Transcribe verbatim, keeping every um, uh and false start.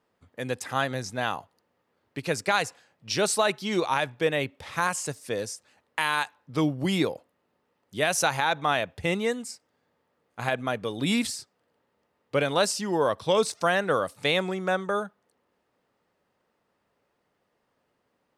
and the time is now. Because guys, just like you, I've been a pacifist at the wheel. Yes, I had my opinions. I had my beliefs. But unless you were a close friend or a family member,